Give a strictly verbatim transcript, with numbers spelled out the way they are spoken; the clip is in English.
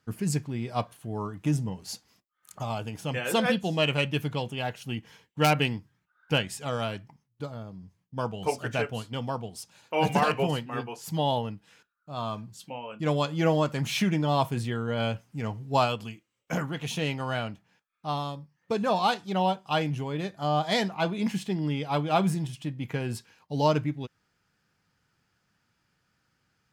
or physically up for gizmos. Uh, I think some yeah, some people might have had difficulty actually grabbing dice or uh, um, marbles Poker at that chips. point. No marbles. Oh, at marbles, that point, marbles, small and um, small. And you don't want you don't want them shooting off as you're uh, you know wildly ricocheting around. Um, but no, I you know what I enjoyed it, uh, and I interestingly I, I was interested because a lot of people